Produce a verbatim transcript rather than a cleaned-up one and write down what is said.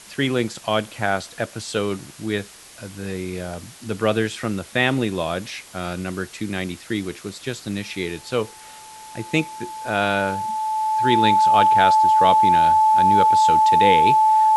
Three Links Oddcast episode with the uh, the brothers from the Family Lodge, uh, number two ninety-three, which was just initiated. So I think that, uh, Three Links Oddcast is dropping a, a new episode today.